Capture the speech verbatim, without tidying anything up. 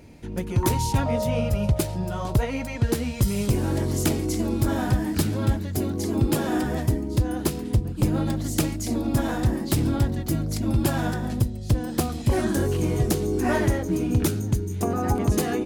Make you wish I'm your genie. No, baby, believe me. You don't have to say too much. You don't have to do too much. Uh, you don't have to say too much. You don't have to do too much. Uh, you're looking right at me.